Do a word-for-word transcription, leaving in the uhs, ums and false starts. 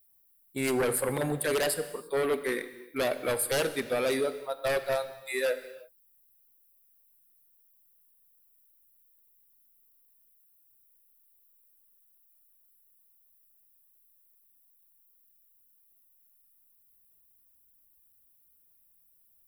Y de igual forma, muchas gracias por todo lo que, la, la oferta y toda la ayuda que me has dado cada día.